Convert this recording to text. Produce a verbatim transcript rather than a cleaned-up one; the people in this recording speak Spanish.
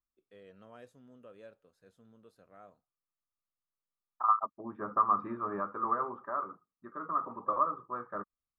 Eh, no es un mundo abierto, o sea, es un mundo cerrado. Ah, pucha, está macizo, ya te lo voy a buscar. Yo creo que en la computadora se puede descargar.